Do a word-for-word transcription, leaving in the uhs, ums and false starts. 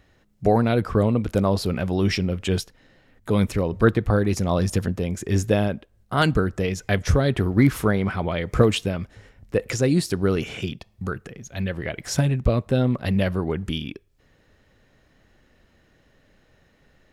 born out of Corona, but then also an evolution of just going through all the birthday parties and all these different things, is that on birthdays, I've tried to reframe how I approach them. That because I used to really hate birthdays. I never got excited about them. I never would be